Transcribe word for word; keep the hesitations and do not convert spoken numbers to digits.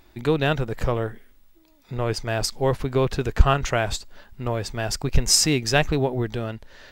we go down to the color noise mask, or if we go to the contrast noise mask, we can see exactly what we're doing.